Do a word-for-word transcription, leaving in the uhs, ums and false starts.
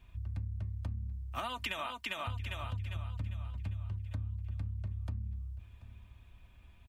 あ、沖縄、沖縄、沖縄、沖縄。